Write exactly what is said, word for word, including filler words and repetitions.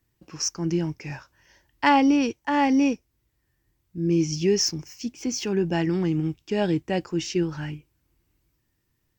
pour scander en chœur « Allez, allez !» Mes yeux sont fixés sur le ballon et mon cœur est accroché au rail.